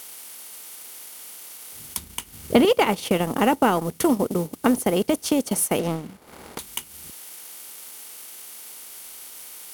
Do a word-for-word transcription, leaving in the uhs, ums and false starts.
ɗari da ashirin a raba wa mutum huɗu, amsar ita ce casa'in.